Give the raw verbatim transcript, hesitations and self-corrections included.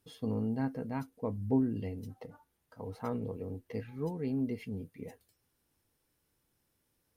Su un'ondata d'acqua bollente, causandole un terrore indefinibile.